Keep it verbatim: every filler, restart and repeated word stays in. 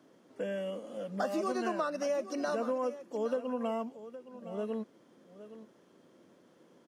ਅਸੀਂ ਉਹਦੇ ਤੋਂ ਮੰਗਦੇ ਆ ਕਿੰਨਾ ਜਦੋਂ ਉਹਦੇ ਕੋਲੋਂ ਨਾਮ ਉਹਦੇ ਕੋਲੋਂ